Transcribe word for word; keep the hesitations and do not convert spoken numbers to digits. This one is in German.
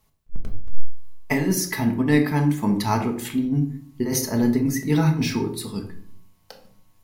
Alice kann unerkannt vom Tatort fliehen, lässt allerdings ihre Handschuhe zurück.